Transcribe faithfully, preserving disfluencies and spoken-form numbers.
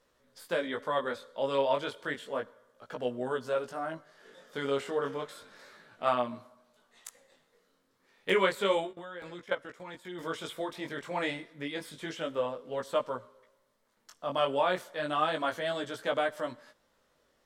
steadier progress, although I'll just preach like a couple words at a time through those shorter books. Um, anyway, so we're in Luke chapter twenty-two, verses fourteen through twenty, the institution of the Lord's Supper. Uh, my wife and I and my family just got back from